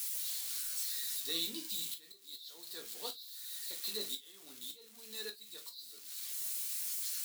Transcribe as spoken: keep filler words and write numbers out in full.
d ayen i t-yeǧǧan ad yesɛu tabɣest akken ad iɛiwen yal win ara t-id-iqesden.